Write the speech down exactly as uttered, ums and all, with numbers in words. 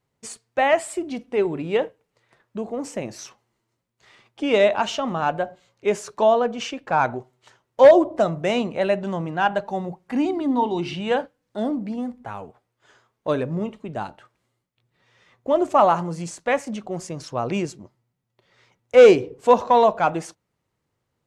espécie de teoria do consenso, que é a chamada Escola de Chicago, ou também ela é denominada como criminologia ambiental. Olha, muito cuidado. Quando falarmos de espécie de consensualismo e for colocado